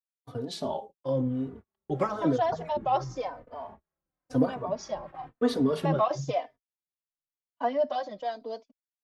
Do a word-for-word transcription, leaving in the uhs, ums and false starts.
很少，嗯，我不知道他有没有。他是卖保险的。什么？卖保险的。为什么要去卖保险？啊，因为保险赚的多，